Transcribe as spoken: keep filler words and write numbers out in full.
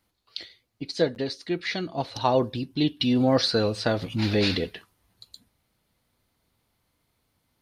It's a description of how deeply tumor cells have invaded.